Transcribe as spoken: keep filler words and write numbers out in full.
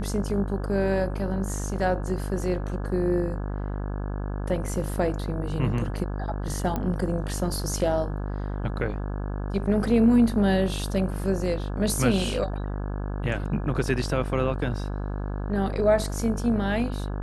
senti um pouco aquela necessidade de fazer porque tem que ser feito, imagino, uhum. porque há pressão, um bocadinho de pressão social. Ok. Tipo, não queria muito, mas tenho que fazer. Mas sim, mas, eu... yeah, nunca sentiste que estava fora de alcance? Não, eu acho que senti mais